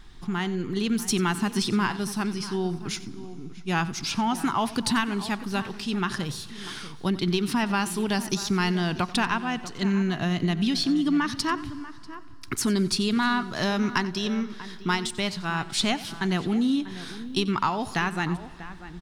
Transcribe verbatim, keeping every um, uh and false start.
mein Lebensthema. Es hat sich immer alles, haben sich so ja, Chancen aufgetan und ich habe gesagt, okay, mache ich. Und in dem Fall war es so, dass ich meine Doktorarbeit in, äh, in der Biochemie gemacht habe, zu einem Thema, ähm, an dem mein späterer Chef an der Uni eben auch da sein